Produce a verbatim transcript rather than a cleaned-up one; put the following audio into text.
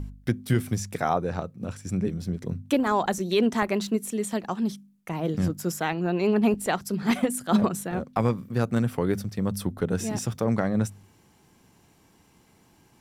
Bedürfnisgrade hat nach diesen Lebensmitteln. Genau, also jeden Tag ein Schnitzel ist halt auch nicht geil ja. sozusagen, sondern irgendwann hängt es ja auch zum Hals raus. Ja. Ja. Aber wir hatten eine Folge zum Thema Zucker. Das ja. ist auch darum gegangen, dass